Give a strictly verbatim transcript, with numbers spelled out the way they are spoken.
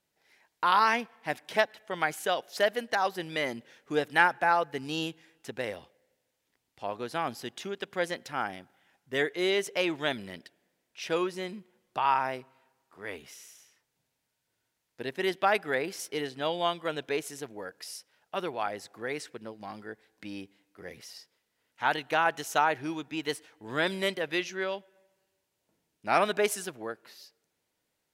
I have kept for myself seven thousand men who have not bowed the knee to Baal. Paul goes on, so too at the present time, there is a remnant chosen by grace. But if it is by grace, it is no longer on the basis of works. Otherwise, grace would no longer be grace. How did God decide who would be this remnant of Israel? Not on the basis of works.